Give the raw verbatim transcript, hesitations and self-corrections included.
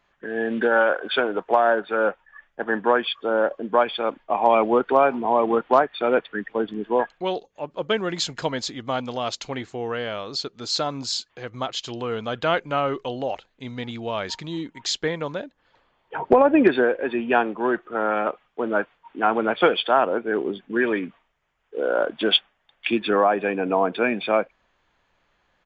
and uh, certainly the players uh, have embraced uh, embraced a, a higher workload and a higher work rate, so that's been pleasing as well. Well, I've been reading some comments that you've made in the last twenty-four hours that the Suns have much to learn. They don't know a lot in many ways. Can you expand on that? Well, I think as a as a young group, uh, when they you know when they first started, it was really uh, just kids who are eighteen and nineteen. So